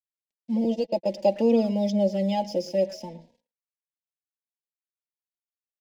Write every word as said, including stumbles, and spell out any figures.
Музыка, под которую можно заняться сексом.